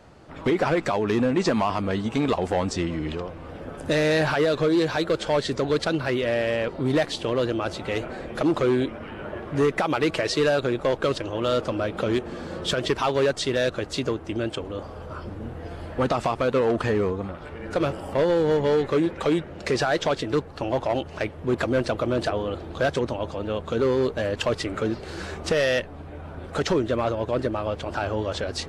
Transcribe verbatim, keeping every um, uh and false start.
比較起舊年啊，呢隻馬係咪已經流放自如咗？誒、呃、係啊，佢喺個賽事度佢真係誒、呃、relax 咗咯隻馬自己。咁佢你加埋啲騎師咧，佢個韁繩好啦，同埋佢上次跑過一次咧，佢知道點樣做咯。韋達發揮都 OK 喎，今日。今日好好好好，佢佢其實喺賽前都同我講係會咁樣走咁樣走噶啦。佢一早同我講咗，佢都誒賽、呃、前佢即係佢操完隻馬同我講隻馬個狀態好過上一次。